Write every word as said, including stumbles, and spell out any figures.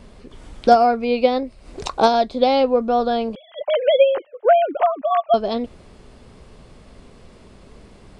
the R V again. Uh, today we're building of engine.